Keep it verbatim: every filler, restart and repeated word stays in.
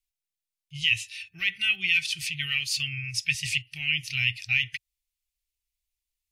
Yes, right now we have to figure out some specific points like I P